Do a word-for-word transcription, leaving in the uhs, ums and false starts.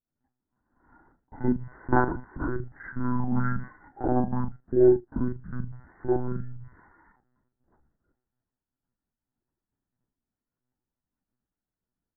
Concentric theories are reported in science.